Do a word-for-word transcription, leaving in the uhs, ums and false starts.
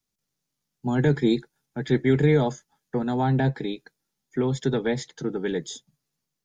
Murder Creek, a tributary of Tonawanda Creek, flows to the west through the village.